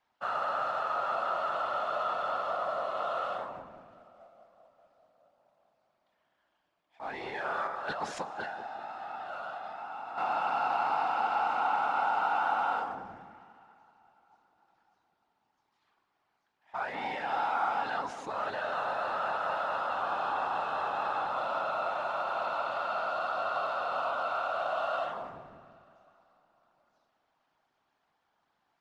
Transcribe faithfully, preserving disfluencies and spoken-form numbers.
حي على الصلاة. حي على الصلاة.